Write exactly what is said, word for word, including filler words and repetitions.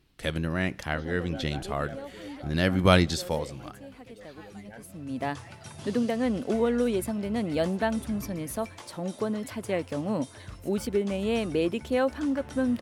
Kevin Durant, Kyrie Irving, James Harden. And then everybody just falls in line. 노동당은 오월로 예상되는 연방 총선에서 정권을 차지할 경우 오십 일 내에 메디케어 환급금